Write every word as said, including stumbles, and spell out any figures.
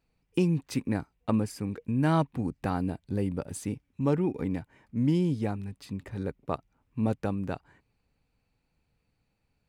ꯏꯪ-ꯆꯤꯛꯅ ꯑꯃꯁꯨꯡ ꯅꯥ-ꯄꯨ ꯇꯥꯅ ꯂꯩꯕ ꯑꯁꯤ ꯃꯔꯨꯑꯣꯏꯅ ꯃꯤ ꯌꯥꯝꯅ ꯆꯤꯟꯈꯠꯂꯛꯄ ꯃꯇꯝꯗ